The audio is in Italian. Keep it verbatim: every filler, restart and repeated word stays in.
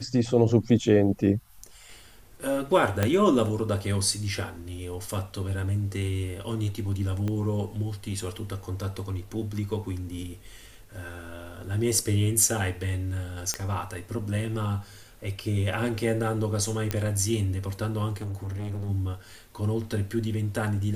questi sono sufficienti? Eh, guarda, io lavoro da che ho sedici anni, ho fatto veramente ogni tipo di lavoro, molti soprattutto a contatto con il pubblico, quindi eh, la mia esperienza è ben eh, scavata. Il problema è che anche andando casomai per aziende, portando anche un curriculum con oltre più di venti anni di